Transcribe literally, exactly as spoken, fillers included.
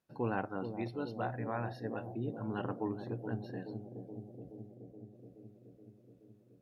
La vida secular dels bisbes va arribar a la seva fi amb la Revolució Francesa.